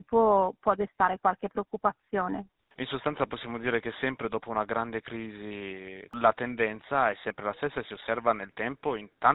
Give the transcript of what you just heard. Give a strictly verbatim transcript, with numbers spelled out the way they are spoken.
può, può destare qualche preoccupazione. In sostanza possiamo dire che sempre dopo una grande crisi la tendenza è sempre la stessa e si osserva nel tempo in